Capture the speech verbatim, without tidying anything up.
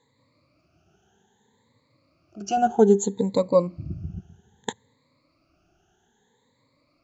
где находится пентагон